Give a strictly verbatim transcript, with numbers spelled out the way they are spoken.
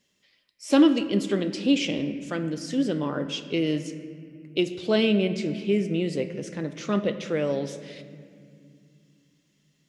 Some of the instrumentation from the Sousa March is is playing into his music, this kind of trumpet trills